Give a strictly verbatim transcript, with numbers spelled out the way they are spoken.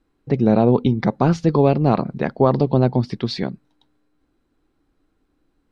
declarado incapaz de gobernar de acuerdo con la Constitución.